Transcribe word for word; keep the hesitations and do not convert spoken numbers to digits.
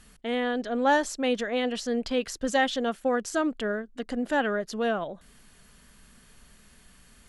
And unless Major Anderson takes possession of Fort Sumter, the Confederates will.